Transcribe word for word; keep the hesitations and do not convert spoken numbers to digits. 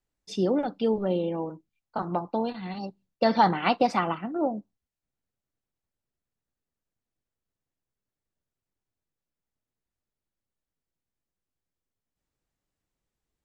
xíu là kêu về rồi. Còn bọn tôi hả, chơi thoải mái, chơi xả láng luôn.